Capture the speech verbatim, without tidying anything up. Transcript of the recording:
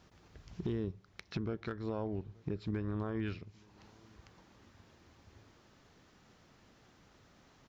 Эй, тебя как зовут? Я тебя ненавижу.